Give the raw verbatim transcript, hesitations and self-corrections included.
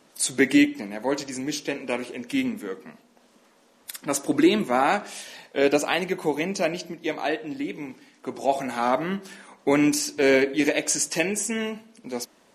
zu begegnen. Er wollte diesen Missständen dadurch entgegenwirken. Das Problem war, dass einige Korinther nicht mit ihrem alten Leben gebrochen haben und ihre Existenzen, das